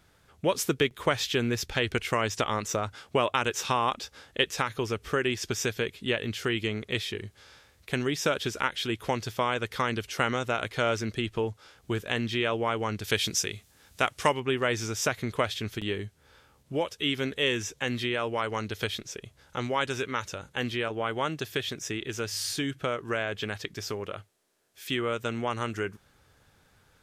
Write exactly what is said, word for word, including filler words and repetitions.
What's the big question this paper tries to answer? Well, at its heart, it tackles a pretty specific yet intriguing issue. Can researchers actually quantify the kind of tremor that occurs in people with N G L Y one deficiency? That probably raises a second question for you. What even is N G L Y one deficiency? And why does it matter? N G L Y one deficiency is a super rare genetic disorder. Fewer than one hundred.